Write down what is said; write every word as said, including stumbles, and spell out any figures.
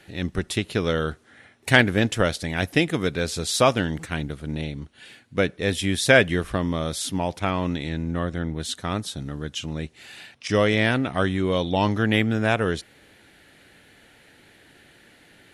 in particular kind of interesting. I think of it as a southern kind of a name. But as you said, you're from a small town in northern Wisconsin originally. Joyanne, are you a longer name than that, or is